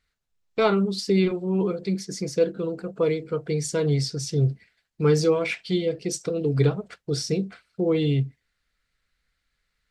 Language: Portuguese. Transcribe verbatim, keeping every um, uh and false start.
Cara, não sei, eu, vou- eu tenho que ser sincero que eu nunca parei para pensar nisso, assim. Mas eu acho que a questão do gráfico sempre foi